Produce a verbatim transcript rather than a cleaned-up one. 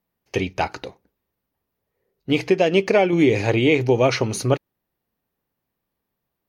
tri takto. Nech teda nekráľuje hriech vo vašom smrti,